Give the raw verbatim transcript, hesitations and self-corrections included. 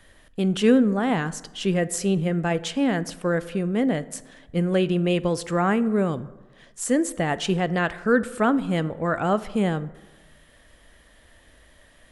In June last, she had seen him by chance for a few minutes in Lady Mabel's drawing room. Since that, she had not heard from him or of him.